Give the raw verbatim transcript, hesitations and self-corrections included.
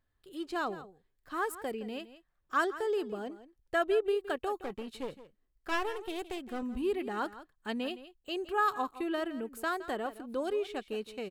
ઇજાઓ, ખાસ કરીને આલ્કલી બર્ન, તબીબી કટોકટી છે કારણ કે તે ગંભીર ડાઘ અને ઇન્ટ્રાઓક્યુલર નુકસાન તરફ દોરી શકે છે.